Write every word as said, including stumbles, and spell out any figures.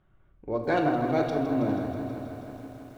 Wɔ Ghana abatɔ no mu a